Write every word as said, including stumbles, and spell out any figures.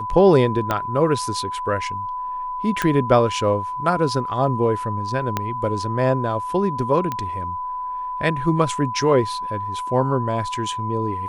Napoleon did not notice this expression. He treated Balashov not as an envoy from his enemy, but as a man now fully devoted to him, and who must rejoice at his former master's humiliation.